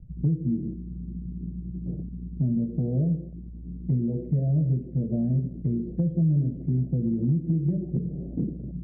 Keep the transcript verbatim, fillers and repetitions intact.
with you. Number four, a locale which provides a special ministry for the uniquely gifted.